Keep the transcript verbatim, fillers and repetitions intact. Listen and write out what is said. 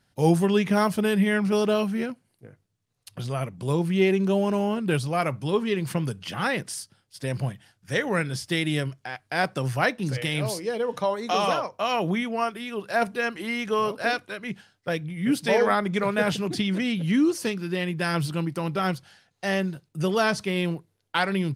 overly confident here in Philadelphia. Yeah. There's a lot of bloviating going on. There's a lot of bloviating from the Giants standpoint. They were in the stadium at, at the Vikings Say, games. Oh, yeah, they were calling Eagles oh, out. Oh, we want the Eagles. F them Eagles. Okay. F them. Like, you stay around to get on national T V. You think that Danny Dimes is going to be throwing dimes. And the last game, I don't even